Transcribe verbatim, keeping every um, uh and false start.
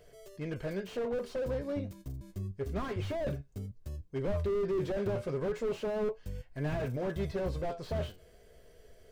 the Independence Show website lately? If not, you should. We've updated the agenda for the virtual show and added more details about the session.